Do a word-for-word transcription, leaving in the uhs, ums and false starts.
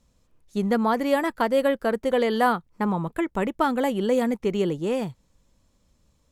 இந்த மாதிரியான கதைகள், கருத்துகள் எல்லாம் நம்ம மக்கள் படிப்பாங்களா இல்லையான்னு தெரியலயே.